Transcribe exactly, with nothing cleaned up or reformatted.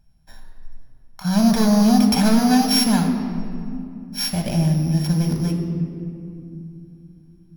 I'm going to tell her myself, said Anne resolutely.